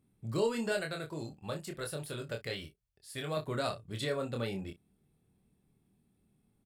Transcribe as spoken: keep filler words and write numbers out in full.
గోవిందా నటనకు మంచి ప్రశంసలు దక్కాయి, సినిమా కూడా విజయవంతమయింది.